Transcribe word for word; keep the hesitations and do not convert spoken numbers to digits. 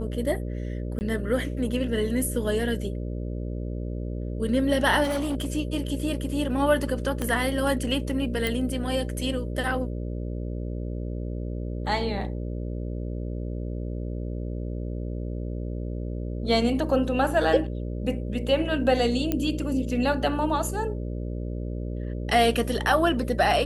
وكده كنا بنروح نجيب البلالين الصغيرة دي ونملى بقى بلالين كتير كتير كتير. ماما برضه كانت بتقعد تزعلي اللي هو انت ليه بتملي البلالين دي ميه كتير وبتاع. ايوه، يعني انتوا كنتوا مثلا بت... بتملوا البلالين دي، انتوا كنتوا بتملاها قدام ماما اصلا؟ آه كانت الاول بتبقى